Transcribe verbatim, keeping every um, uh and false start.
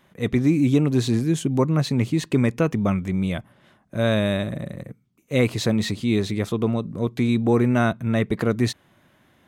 επειδή γίνονται συζητήσεις ότι μπορεί να συνεχίσει και μετά την πανδημία. Ε, έχεις ανησυχίες για αυτό το ότι μπορεί να, να επικρατήσει?